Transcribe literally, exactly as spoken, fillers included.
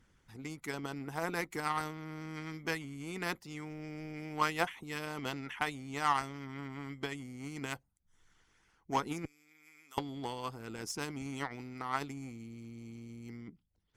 يهلك من هلك عن بينة ويحيى من حي عن بينة وإن الله لسميع عليم.